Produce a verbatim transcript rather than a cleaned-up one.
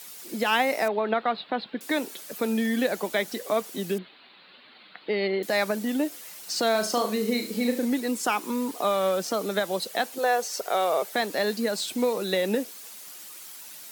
jeg er jo nok også først begyndt for nylig at gå rigtig op i det. Øh, da jeg var lille, så sad vi he- hele familien sammen og sad med hver vores atlas og fandt alle de her små lande.